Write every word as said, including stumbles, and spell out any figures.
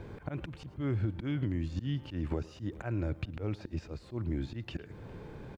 Un tout petit peu de musique et voici Ann Peebles et sa soul music.